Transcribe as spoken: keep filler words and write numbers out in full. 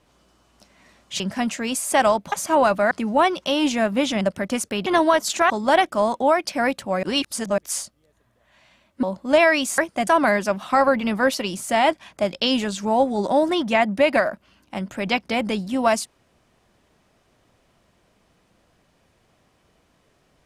Asian countries settle. However, the One Asia vision the participation in what strong political or territorial leaps. Larry Summers of Harvard University said that Asia's role will only get bigger and predicted the U S